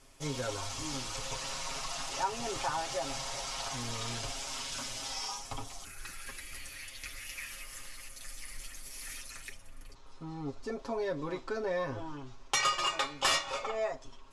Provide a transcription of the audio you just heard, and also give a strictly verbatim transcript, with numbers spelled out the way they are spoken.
이잖아. 음. 양념 다 하잖아. 음. 음, 찜통에 물이 끄네. 응. 떼야지.